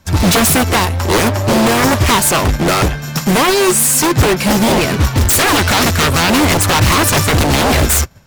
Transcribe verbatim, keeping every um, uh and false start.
Just like that. Yeah. No hassle. None. That is super convenient. Sit on a credit card, Ronnie. It's not hassle for convenience.